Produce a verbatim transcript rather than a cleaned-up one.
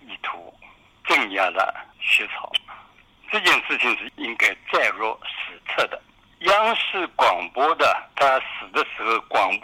意图镇压了学潮。这件事情是应该载入史册的。央视广播的，他死的时候广